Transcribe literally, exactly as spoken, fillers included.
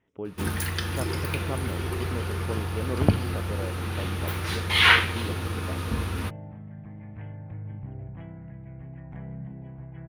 Пользуюсь. Так, это основное. Тут можно вспомнить одну ручку, которая стоит так.